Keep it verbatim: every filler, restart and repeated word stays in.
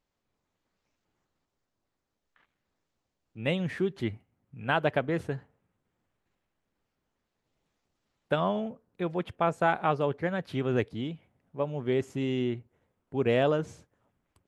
Nem um chute? Nada a cabeça? Então, eu vou te passar as alternativas aqui. Vamos ver se por elas